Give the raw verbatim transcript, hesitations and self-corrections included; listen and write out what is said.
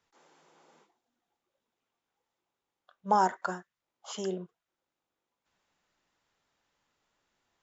марка фильм